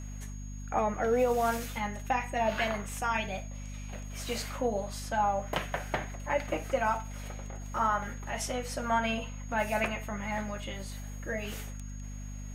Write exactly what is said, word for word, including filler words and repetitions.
um, a real one, and the fact that I've been inside it is just cool. So I picked it up. Um, I saved some money by getting it from him, which is great.